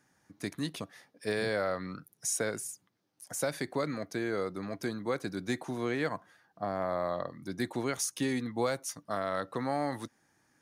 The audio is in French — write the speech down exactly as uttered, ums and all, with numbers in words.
technique. Et euh, ça, ça fait quoi de monter, de monter une boîte et de découvrir, euh, de découvrir ce qu'est une boîte? euh, Comment vous